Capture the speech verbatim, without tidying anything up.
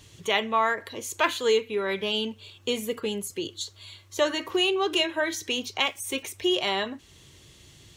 Denmark, especially if you are a Dane, is the Queen's speech. So the Queen will give her speech at six p m